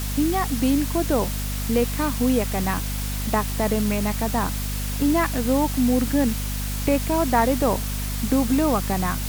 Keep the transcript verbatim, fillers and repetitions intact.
ᱤᱧᱟᱹᱜ ᱵᱤᱞ ᱠᱚᱫᱚ ᱞᱮᱠᱷᱟ ᱦᱩᱭ ᱟᱠᱟᱱᱟ ᱾ ᱰᱟᱠᱛᱟᱨᱮ ᱢᱮᱱ ᱟᱠᱟᱫᱟ ᱤᱧᱟᱹᱜ ᱨᱳᱜᱽ ᱢᱩᱨᱜᱟᱹᱱ ᱴᱮᱠᱟᱣ ᱫᱟᱲᱮ ᱫᱚ ᱰᱩᱵᱞᱟᱹᱣ ᱟᱠᱟᱱᱟ ᱾